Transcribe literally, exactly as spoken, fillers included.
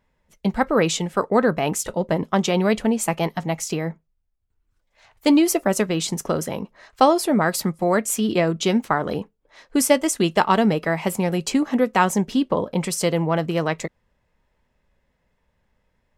in preparation for order banks to open on January twenty-second of next year. The news of reservations closing follows remarks from Ford C E O Jim Farley, who said this week the automaker has nearly two hundred thousand people interested in one of the electric